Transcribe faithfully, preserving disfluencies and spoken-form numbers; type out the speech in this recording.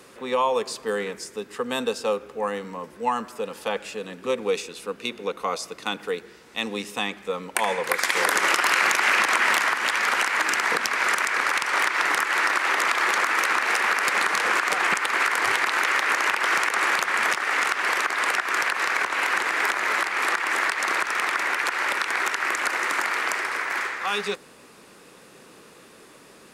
We all experience the tremendous outpouring of warmth and affection and good wishes from people across the country, and we thank them, all of us, for it. I just